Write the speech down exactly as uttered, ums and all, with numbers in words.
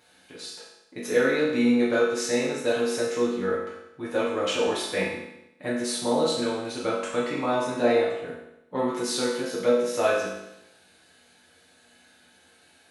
its area being about the same as that of Central Europe, without Russia or Spain, and the smallest known is about twenty miles in diameter, or with a surface about the size of